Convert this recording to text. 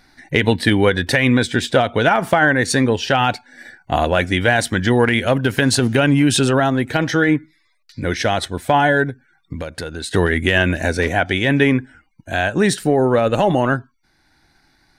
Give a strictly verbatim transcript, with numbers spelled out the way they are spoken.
able to uh, detain Mister Stuck without firing a single shot, uh, like the vast majority of defensive gun uses around the country. No shots were fired, but uh, this story, again, has a happy ending, uh, at least for uh, the homeowner.